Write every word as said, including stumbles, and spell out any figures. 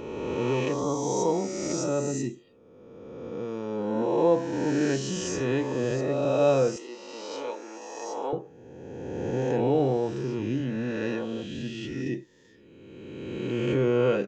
quatre cents, ça va passer. Oh, problématique, c'est qu'on est à tellement en trésorerie, mais on a besoin de